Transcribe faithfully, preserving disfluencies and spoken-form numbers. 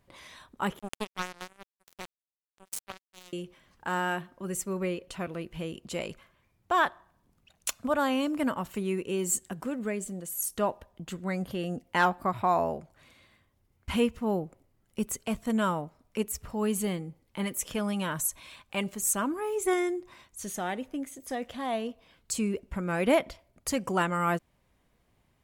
I can keep my uh, or this will be totally P G. But what I am going to offer you is a good reason to stop drinking alcohol. People, it's ethanol, it's poison, and it's killing us. And for some reason, society thinks it's okay to promote it, to glamorize